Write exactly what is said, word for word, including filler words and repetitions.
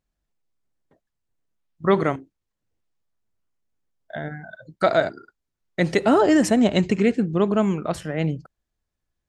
بروجرام. آه ك... آه، انت اه ايه ده ثانيه، انتجريتد بروجرام القصر العيني.